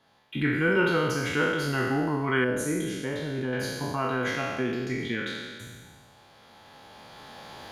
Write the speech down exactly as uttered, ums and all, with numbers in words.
Die geplünderte und zerstörte Synagoge wurde Jahrzehnte später wieder ins Vorhaus der Stadtbild integriert.